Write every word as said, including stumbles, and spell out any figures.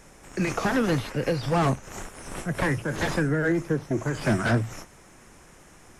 an economist as well. Okay, so that's a very interesting question. I've